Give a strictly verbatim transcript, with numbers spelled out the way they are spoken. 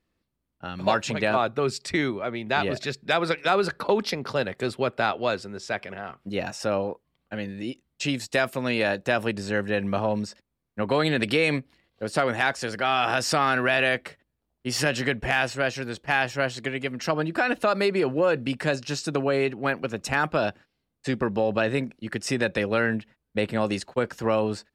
um, marching oh my down. God, those two. I mean, that yeah. was just that was a that was a coaching clinic, is what that was in the second half. Yeah. So I mean, the Chiefs definitely uh, definitely deserved it. And Mahomes, you know, going into the game, I was talking with Hacks. I was like, oh, Hassan Reddick, he's such a good pass rusher. This pass rush is going to give him trouble. And you kind of thought maybe it would, because just of the way it went with the Tampa Super Bowl. But I think you could see that they learned making all these quick throws,